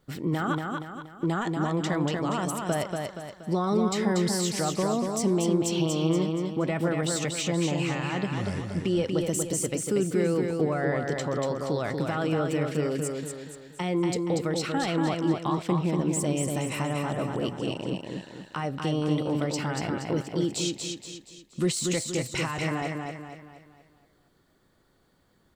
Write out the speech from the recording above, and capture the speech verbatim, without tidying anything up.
Not, not, not, not long-term weight loss, but, but long-term struggle to maintain whatever restriction they had, right. be it with a specific food group or the total caloric value of their foods. And, and over time, what you often hear them say is, I've had a lot of weight gain. I've gained over time with each restrictive pattern.